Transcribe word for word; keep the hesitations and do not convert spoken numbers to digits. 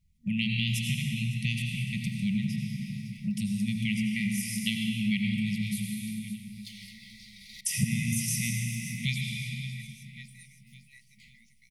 una máscara como ustedes que te pones. Entonces me parece que es algo muy bueno y es muy súper. Sí, sí, sí. Pues